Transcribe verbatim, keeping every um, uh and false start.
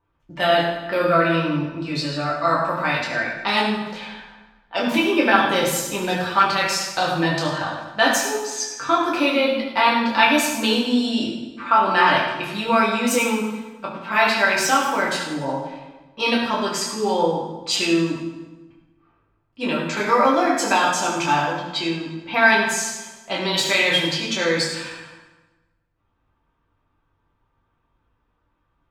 that GoGuardian uses are, are proprietary. And I'm thinking about this in the context of mental health. That seems complicated and I guess maybe problematic. If you are using a proprietary software tool in a public school to, you know, trigger alerts about some child to parents, administrators, and teachers,